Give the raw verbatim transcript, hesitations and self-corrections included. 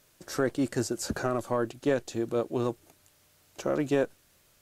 tricky because it's kind of hard to get to, but we'll try to get